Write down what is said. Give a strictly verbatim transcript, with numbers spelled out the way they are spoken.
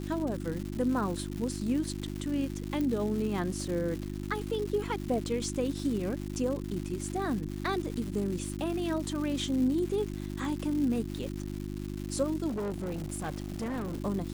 However, the mouse was used to it and only answered, "I think you had better stay here till it is done, and if there is any alteration needed, I can make it." So the Wolverine sat down on a